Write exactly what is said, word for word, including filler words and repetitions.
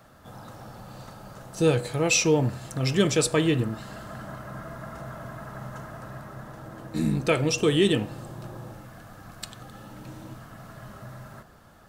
Так, хорошо. Ждем, сейчас поедем. Так, ну что, едем?